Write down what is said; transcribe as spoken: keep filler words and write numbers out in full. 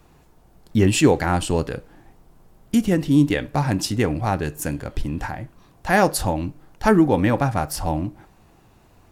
延续我刚刚说的一天听一点包含起点文化的整个平台，他要从他如果没有办法从